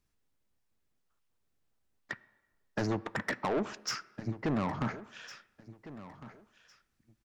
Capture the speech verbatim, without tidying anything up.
Also gekauft, genau.